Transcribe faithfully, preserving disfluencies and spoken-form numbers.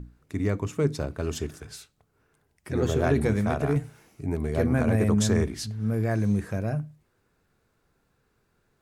Κυριάκος Φέτσα, καλώς ήρθες. Καλώς ήρθες, Δημήτρη. Είναι μεγάλη μου χαρά και το ξέρεις. Μεγάλη μου χαρά.